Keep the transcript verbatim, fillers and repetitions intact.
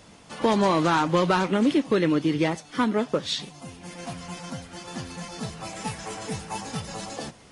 با ما و با برنامه کل مدیریت همراه باشید.